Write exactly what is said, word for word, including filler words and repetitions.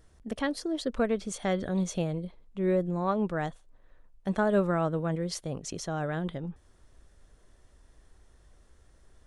The counselor supported his head on his hand, drew a long breath, and thought over all the wondrous things he saw around him.